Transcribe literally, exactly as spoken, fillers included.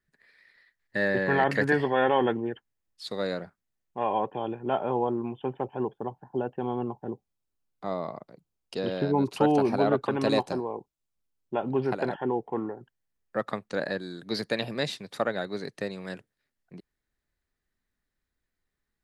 يكون آه العدد كانت دي صغيرة ولا كبيرة؟ صغيرة. اه اه طالع، لا هو المسلسل حلو بصراحة، في حلقات ياما منه حلو. اه ك- انا والسيزون اتفرجت على اتنين الحلقة الجزء رقم التاني منه ثلاثة. حلو أوي. لا الجزء التاني الحلقة حلو كله يعني. رقم تل... الجزء التاني ماشي، نتفرج على الجزء التاني وماله.